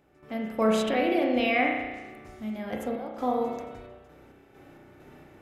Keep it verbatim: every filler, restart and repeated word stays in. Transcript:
And pour straight in there. I know it's a little cold.